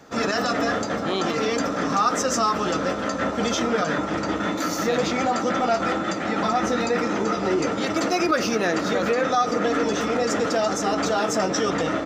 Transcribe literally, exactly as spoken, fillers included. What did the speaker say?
ये रह जाता है, ये एक हाथ से साफ हो जाता है, फिनिशिंग में आ जाती है। ये मशीन हम खुद बनाते हैं, ये बाहर से लेने की ज़रूरत नहीं है। ये कितने की मशीन है? ये डेढ़ लाख रुपए की मशीन है, इसके चार साथ चार सांचे होते हैं।